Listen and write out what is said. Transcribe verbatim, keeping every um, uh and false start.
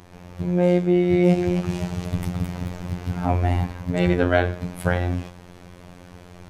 Maybe... Oh man, maybe the red frame.